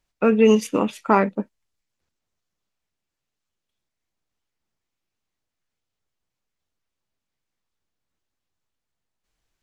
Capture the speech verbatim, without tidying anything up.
Ödülün ismi Oscar'dı.